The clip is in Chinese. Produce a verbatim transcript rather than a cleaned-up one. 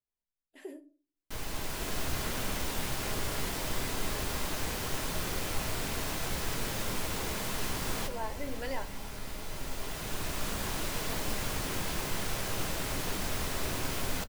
是吧？是你们俩。